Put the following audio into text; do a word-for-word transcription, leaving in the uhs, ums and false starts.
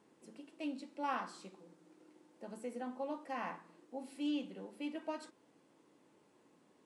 O que que tem de plástico? Então, vocês irão colocar o vidro. O vidro pode